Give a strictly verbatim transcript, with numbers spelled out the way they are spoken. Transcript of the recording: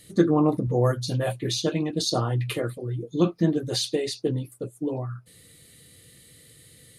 lifted one of the boards and, after setting it aside carefully, looked into the space beneath the floor.